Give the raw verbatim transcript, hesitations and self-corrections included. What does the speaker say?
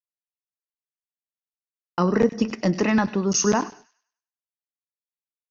Aurretik entrenatu duzula?